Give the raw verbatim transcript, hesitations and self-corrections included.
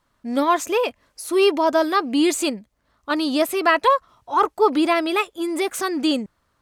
नर्सले सुई बदल्न बिर्सिन् अनि यसैबाट अर्को बिरामीलाई इन्जेक्सन दिइन्।